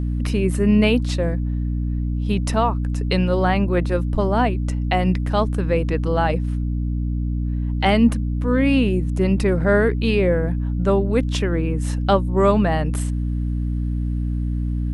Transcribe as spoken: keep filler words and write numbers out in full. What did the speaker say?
He's in nature. He talked in the language of polite and cultivated life, and breathed into her ear the witcheries of romance.